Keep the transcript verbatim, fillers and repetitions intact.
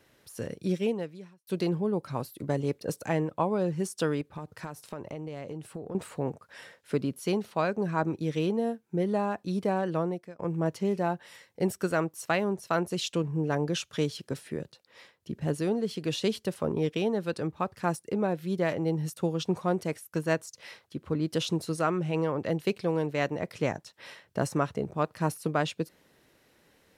Irene, wie hast du den Holocaust überlebt? Ist ein Oral History Podcast von N D R Info und Funk. Für die zehn Folgen haben Irene, Milla, Ida, Lonneke und Mathilda insgesamt zweiundzwanzig Stunden lang Gespräche geführt. Die persönliche Geschichte von Irene wird im Podcast immer wieder in den historischen Kontext gesetzt. Die politischen Zusammenhänge und Entwicklungen werden erklärt. Das macht den Podcast zum Beispiel